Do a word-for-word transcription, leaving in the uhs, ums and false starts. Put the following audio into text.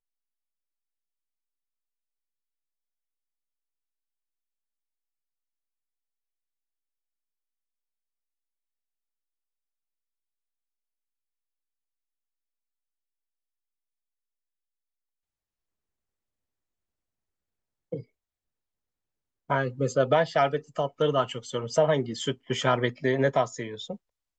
Yani mesela ben şerbetli tatları daha çok seviyorum. Sen hangi sütlü, şerbetli ne tarz seviyorsun?